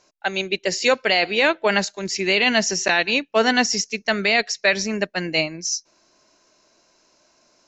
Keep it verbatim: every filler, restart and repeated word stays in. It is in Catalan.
Amb invitació prèvia, quan es considere necessari, poden assistir també experts independents.